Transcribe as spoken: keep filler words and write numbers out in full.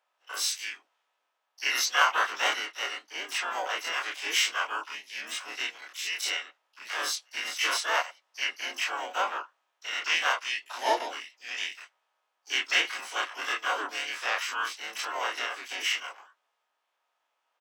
Askew. It is not recommended that an internal identification number be used within your G T I N because it is just that, an internal number, and it may not be globally unique. It may conflict with another manufacturer's internal identification number.